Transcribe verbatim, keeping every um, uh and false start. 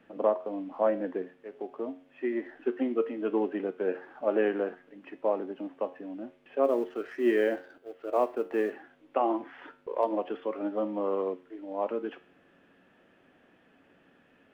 îmbracă în haine de epocă și se plimbă timp de două zile pe aleele principale, deci în stațiune. Seara o să fie o ferată de dans. Anul acesta organizăm uh, prima oară, deci